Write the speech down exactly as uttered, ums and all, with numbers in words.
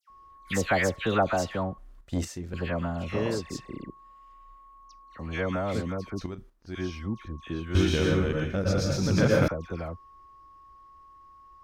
Mais ça respire la passion. Puis c'est vraiment... Genre, c'est, c'est... Vraiment, vraiment, tu vois, tu sais, je joue, puis je veux... Ça, c'est une belle